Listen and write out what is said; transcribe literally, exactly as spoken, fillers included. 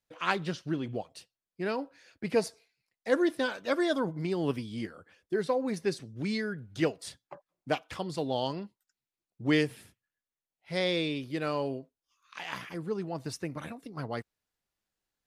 I just really want, you know, because everything, every other meal of the year, there's always this weird guilt that comes along with, hey, you know, I, I really want this thing, but I don't think my wife